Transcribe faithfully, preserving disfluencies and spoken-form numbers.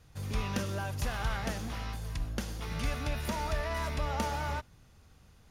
in a lifetime.